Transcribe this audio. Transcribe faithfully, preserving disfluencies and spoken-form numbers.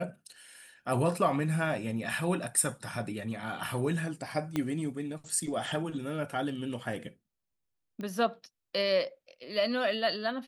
او اطلع منها، يعني احاول اكسب تحدي، يعني احولها لتحدي بيني وبين نفسي، واحاول ان انا اتعلم منه حاجة. بالظبط. آه، لانه اللي انا